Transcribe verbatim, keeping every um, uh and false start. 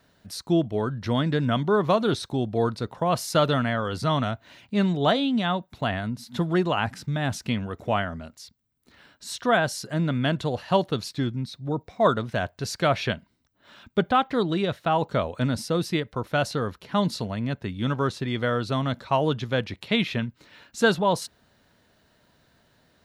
The school board joined a number of other school boards across southern Arizona in laying out plans to relax masking requirements. Stress and the mental health of students were part of that discussion. But Doctor Leah Falco, an associate professor of counseling at the University of Arizona College of Education, says while